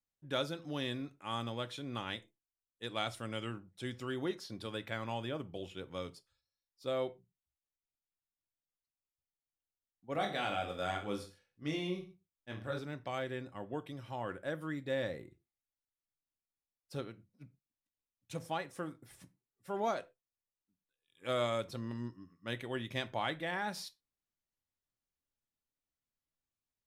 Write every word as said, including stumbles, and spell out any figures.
doesn't win on election night, it lasts for another two, three weeks until they count all the other bullshit votes. So what I got out of that was me and President Biden are working hard every day to to fight for for what? Uh, to m- make it where you can't buy gas?